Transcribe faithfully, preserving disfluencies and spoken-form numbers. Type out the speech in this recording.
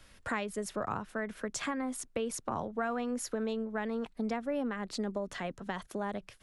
Prizes were offered for tennis, baseball, rowing, swimming, running, and every imaginable type of athletic